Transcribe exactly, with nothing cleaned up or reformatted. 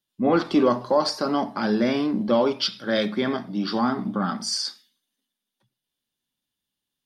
Molti lo accostano all'Ein Deutsches Requiem di Johann Brahms.